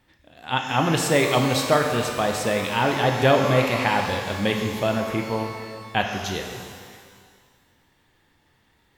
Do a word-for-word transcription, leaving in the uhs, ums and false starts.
I, I'm going to say, I'm going to start this by saying I, I don't make a habit of making fun of people at the gym.